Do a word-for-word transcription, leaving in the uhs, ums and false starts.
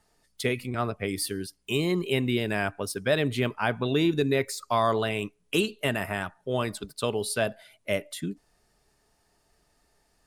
taking on the Pacers in Indianapolis at BetMGM. I believe the Knicks are laying eight and a half points with the total set at two.